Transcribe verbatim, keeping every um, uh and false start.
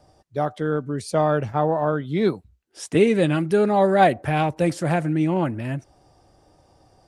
Doctor Broussard, how are you? Steven, I'm doing all right, pal. Thanks for having me on, man.